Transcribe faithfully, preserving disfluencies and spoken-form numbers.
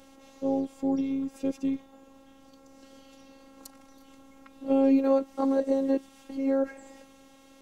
Oh, forty, fifty. Uh, you know what? I'm gonna end it here.